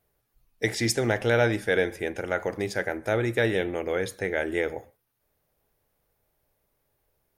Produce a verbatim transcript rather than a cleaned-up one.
Existe una clara diferencia entre la cornisa cantábrica y el noroeste gallego.